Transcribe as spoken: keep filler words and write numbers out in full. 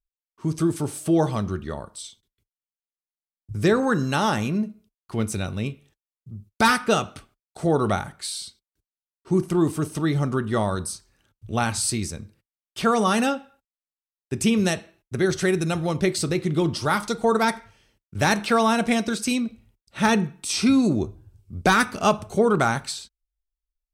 who threw for four hundred yards. There were nine, coincidentally, backup quarterbacks who threw for three hundred yards last season. Carolina, the team that the Bears traded the number one pick so they could go draft a quarterback, that Carolina Panthers team had two backup quarterbacks